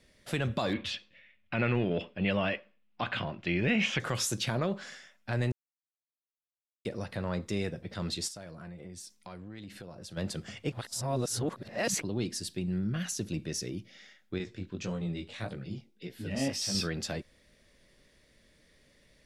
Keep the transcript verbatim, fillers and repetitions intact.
in a boat and an oar, and you're like, I can't do this across the channel. And then get like an idea that becomes your sail, and it is, I really feel like this momentum. It the weeks has been massively busy with people joining the academy. It for yes. the September intake.